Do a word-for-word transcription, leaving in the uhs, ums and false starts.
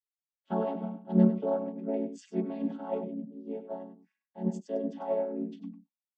However, unemployment rates remain high in the Yerevan and the entire region.